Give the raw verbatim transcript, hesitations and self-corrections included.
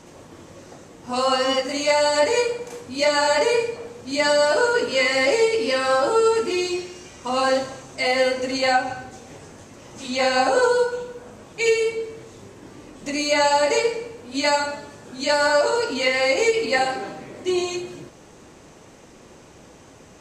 Hold yadi, yadi, yo, yay, yodi. Hold eldria, yo, i. Driadi, ya, yo, yay, ya, di.